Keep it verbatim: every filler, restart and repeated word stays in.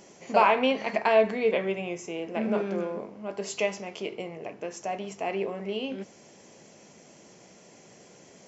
but I mean I I agree with everything you say like not to not to stress my kid in like the study study only